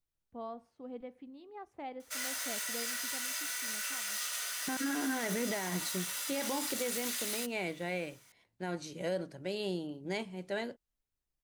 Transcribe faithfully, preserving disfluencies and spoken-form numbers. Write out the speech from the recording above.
Posso redefinir minhas férias com meu chefe, daí não fica muito em cima, sabe? Ah, é verdade. E é bom que dezembro também é, já é final de ano também, né? Então é.